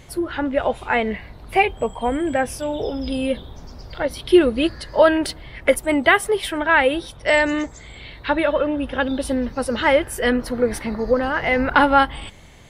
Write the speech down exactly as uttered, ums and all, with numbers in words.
Dazu haben wir auch ein Zelt bekommen, das so um die dreißig Kilo wiegt. Und als wenn das nicht schon reicht, ähm, habe ich auch irgendwie gerade ein bisschen was im Hals. Ähm, zum Glück ist kein Corona, ähm, aber